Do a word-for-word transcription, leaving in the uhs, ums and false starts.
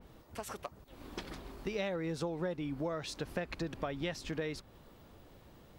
助かった。The area is already worst affected by yesterday's